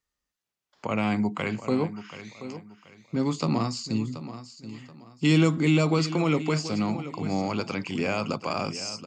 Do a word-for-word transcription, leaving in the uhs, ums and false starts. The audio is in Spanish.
para invocar el fuego. Me gusta más, sí. Y el, el agua es como lo opuesto, ¿no? Como la tranquilidad, la paz,